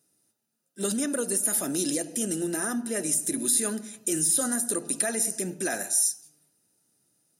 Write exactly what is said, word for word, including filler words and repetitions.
Los miembros de esta familia tienen una amplia distribución en zonas tropicales y templadas.